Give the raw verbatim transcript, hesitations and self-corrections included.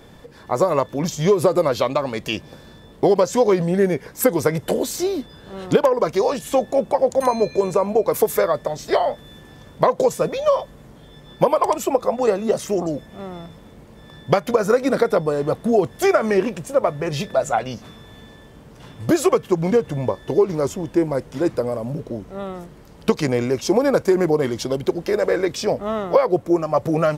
azana la police yo zata na gendarme été on va sur humilier c'est que ça qui trop si les balo ba ke oh soko quoi comme mokonza mboka il faut faire attention ba ko sabino mama na ko biso makambo ya li ya solo batu bazalaki na kata ba ku tina Amérique tina ba Belgique bazali biso batu to bunde tumba to ko linga su te makila itanga na mbuku to kene élection moni na teme bonne élection na bito ko kene ba élection oya ko pona mapona